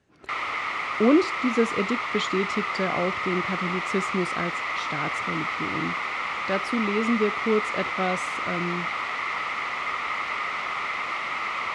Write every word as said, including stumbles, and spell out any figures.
Und dieses Edikt bestätigte auch den Katholizismus als Staatsreligion. Dazu lesen wir kurz etwas ähm,